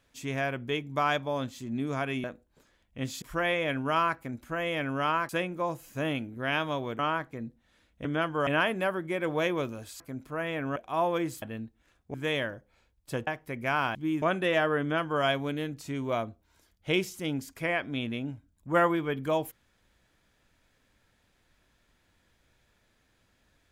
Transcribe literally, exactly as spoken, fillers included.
She had a big Bible, and she knew how to and she'd pray and rock and pray and rock. Single thing. Grandma would rock and, and remember, and I never get away with this. And pray and rock, always and there to talk to God. One day I remember I went into uh, Hastings camp meeting where we would go